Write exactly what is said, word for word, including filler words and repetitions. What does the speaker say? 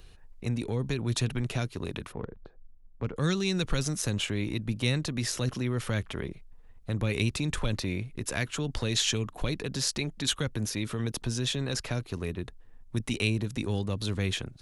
in the orbit which had been calculated for it. But early in the present century, it began to be slightly refractory, and by eighteen twenty, its actual place showed quite a distinct discrepancy from its position as calculated with the aid of the old observations.